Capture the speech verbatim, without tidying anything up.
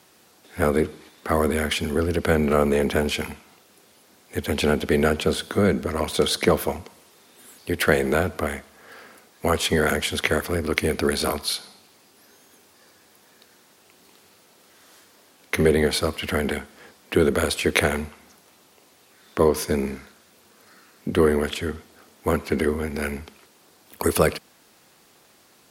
Now the power of the action really depended on the intention. The intention had to be not just good, but also skillful. You train that by watching your actions carefully, looking at the results, committing yourself to trying to do the best you can, both in doing what you want to do and then reflect